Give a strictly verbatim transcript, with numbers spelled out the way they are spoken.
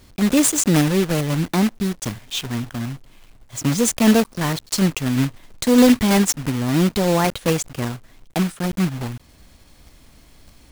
"And this is Mary Whalen and Peter," she went on, as Missus Kendall clasped in turn two limp hands belonging to a white-faced girl and a frightened boy.